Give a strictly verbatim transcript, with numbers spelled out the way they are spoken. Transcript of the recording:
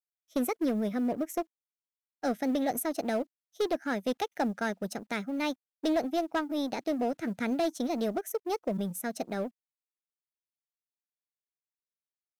khiến rất nhiều người hâm mộ bức xúc. Ở phần bình luận sau trận đấu, khi được hỏi về cách cầm còi của trọng tài hôm nay, bình luận viên Quang Huy đã tuyên bố thẳng thắn đây chính là điều bức xúc nhất của mình sau trận đấu.